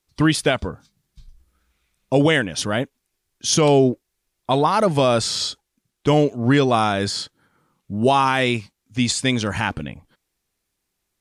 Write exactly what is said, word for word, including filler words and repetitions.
Three-stepper. Awareness, right? So a lot of us don't realize why these things are happening.